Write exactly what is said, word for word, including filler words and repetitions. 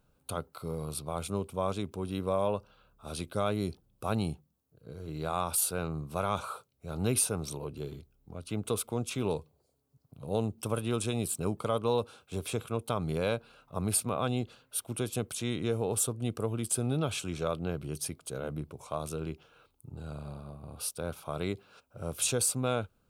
tak s vážnou tváří podíval a říká jí, paní, já jsem vrah, já nejsem zloděj. A tím to skončilo. On tvrdil, že nic neukradl, že všechno tam je a my jsme ani skutečně při jeho osobní prohlídce nenašli žádné věci, které by pocházely z té fary. Vše jsme